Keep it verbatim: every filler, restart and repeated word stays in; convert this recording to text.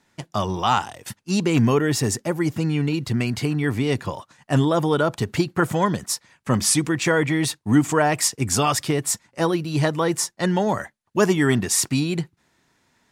alive. eBay Motors has everything you need to maintain your vehicle and level it up to peak performance, from superchargers, roof racks, exhaust kits, L E D headlights, and more. Whether you're into speed